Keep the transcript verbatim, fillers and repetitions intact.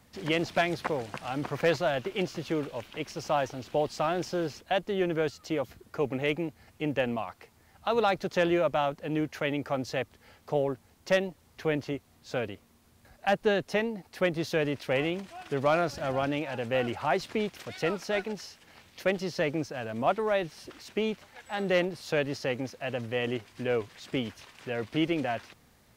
Jens Bangsbo. I'm professor at the Institute of Exercise and Sports Sciences at the University of Copenhagen in Denmark. I would like to tell you about a new training concept called ten twenty thirty. At the ten twenty thirty training, the runners are running at a very high speed for ten seconds, twenty seconds at a moderate speed, and then thirty seconds at a very low speed. They're repeating that